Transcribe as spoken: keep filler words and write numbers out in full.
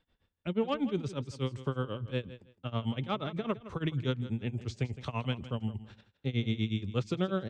I've been wanting to do this episode for a bit. Um, I got I got a pretty good and interesting comment from a listener,